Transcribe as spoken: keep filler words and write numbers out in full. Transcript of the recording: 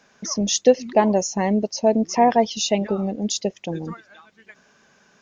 Zum Stift Gandersheim bezeugen zahlreiche Schenkungen und Stiftungen.